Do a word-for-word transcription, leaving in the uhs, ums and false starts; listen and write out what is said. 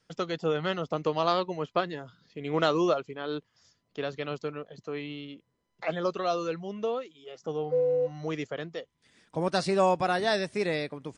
esto que echo de menos, tanto Málaga como España, sin ninguna duda. Al final, quieras que no, estoy, estoy en el otro lado del mundo y es todo muy diferente. ¿Cómo te has ido para allá? Es decir, eh, con tu